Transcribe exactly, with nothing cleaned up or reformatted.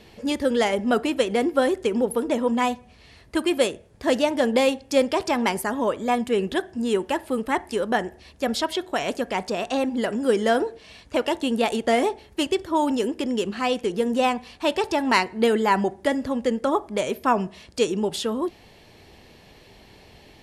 Như thường lệ, mời quý vị đến với tiểu mục vấn đề hôm nay. Thưa quý vị, thời gian gần đây, trên các trang mạng xã hội lan truyền rất nhiều các phương pháp chữa bệnh, chăm sóc sức khỏe cho cả trẻ em lẫn người lớn. Theo các chuyên gia y tế, việc tiếp thu những kinh nghiệm hay từ dân gian hay các trang mạng đều là một kênh thông tin tốt để phòng, trị một số